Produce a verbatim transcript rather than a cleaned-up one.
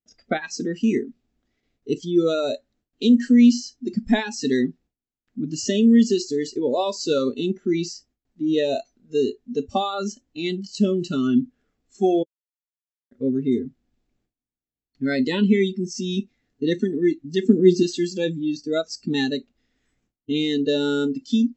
capacitor here. If you uh, increase the capacitor with the same resistors, it will also increase the uh, the the pause and the tone time for over here. All right, down here you can see the different re different resistors that I've used throughout the schematic, and um, the key